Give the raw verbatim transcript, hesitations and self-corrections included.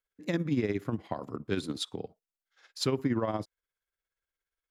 M B A from Harvard Business School. Sophie Ross